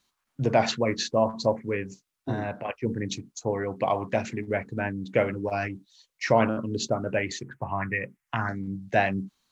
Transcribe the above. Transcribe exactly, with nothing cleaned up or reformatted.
the best way to start off with uh, by jumping into a tutorial, but I would definitely recommend going away, trying to understand the basics behind it, and then